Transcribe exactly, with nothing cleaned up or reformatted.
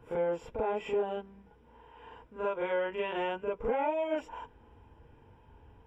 First Passion, the Virgin and the prayers.